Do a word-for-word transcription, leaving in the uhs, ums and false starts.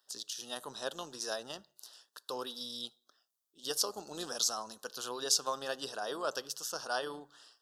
čiže nejakom hernom dizajne, ktorý je celkom univerzálny, pretože ľudia sa veľmi radi hrajú a takisto sa hrajú